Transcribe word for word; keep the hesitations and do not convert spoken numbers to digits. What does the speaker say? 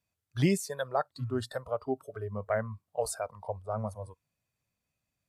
Bläschen im Lack, die durch Temperaturprobleme beim Aushärten kommen, sagen wir es mal so.